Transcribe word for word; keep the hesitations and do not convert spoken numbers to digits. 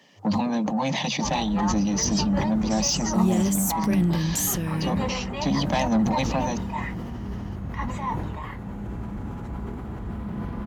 普通人不会太去在意的这些事情，可能比较细致一点，就就一般人不会放在